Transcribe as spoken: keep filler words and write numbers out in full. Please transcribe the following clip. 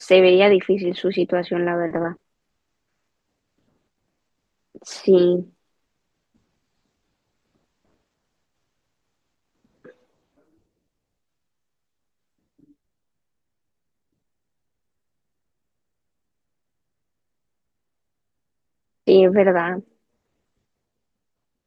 Se veía difícil su situación, la verdad. Sí, sí, es verdad.